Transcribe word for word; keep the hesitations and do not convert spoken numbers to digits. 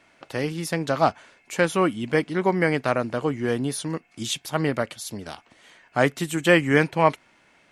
대희생자가 최소 이백칠 명에 달한다고 유엔이 이십삼 일 밝혔습니다. 아이티 주재 유엔 통합